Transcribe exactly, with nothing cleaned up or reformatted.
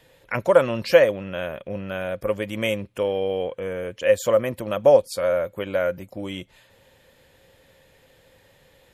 Ancora non c'è un, un provvedimento, eh, è solamente una bozza quella di cui